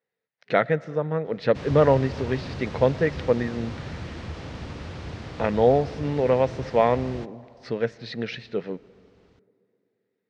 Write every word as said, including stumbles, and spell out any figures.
Gar keinen Zusammenhang und ich habe immer noch nicht so richtig den Kontext von diesen Annoncen oder was das waren zur restlichen Geschichte ver